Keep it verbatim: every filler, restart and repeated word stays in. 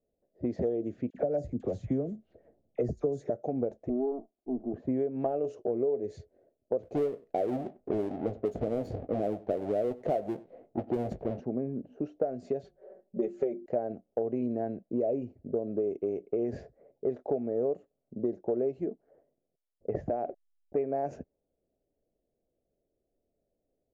Si se verifica la situación, esto se ha convertido inclusive en malos olores, porque ahí eh, las personas en la habitabilidad de calle y quienes consumen sustancias defecan, orinan, y ahí donde eh, es el comedor del colegio está tenaz